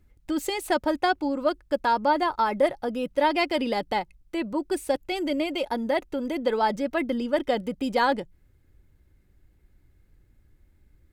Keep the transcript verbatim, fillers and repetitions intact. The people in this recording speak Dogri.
तुसें सफलतापूर्वक कताबा दा आर्डर अगेतरा गै करी लैता ऐ ते बुक सत्तें दिनें दे अंदर तुं'दे दरोआजे पर डलीवर करी दित्ती जाह्ग।